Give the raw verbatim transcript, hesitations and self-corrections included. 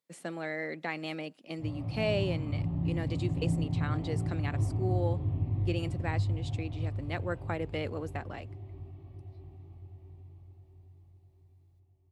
a similar dynamic in the U K? And, you know, did you face any challenges coming out of school, getting into the fashion industry? Did you have to network quite a bit? What was that like?